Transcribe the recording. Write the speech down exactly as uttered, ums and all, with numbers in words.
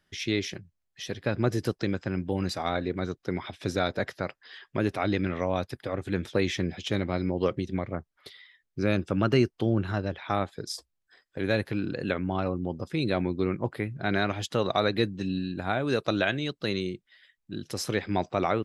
negotiation. الشركات ما تعطي مثلا بونس عالي، ما تعطي محفزات أكثر، ما تعلي من الرواتب. تعرف الانفليشن، حكينا بهذا الموضوع مئة مرة زين، فما دا يطون هذا الحافز. فلذلك العمال والموظفين قاموا يقولون أوكي أنا راح أشتغل على قد الهاي، وإذا طلعني يعطيني التصريح مال طلعه